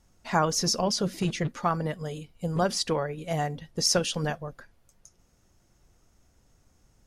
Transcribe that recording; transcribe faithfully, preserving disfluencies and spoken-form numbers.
House is also featured prominently in "Love Story" and "The Social Network".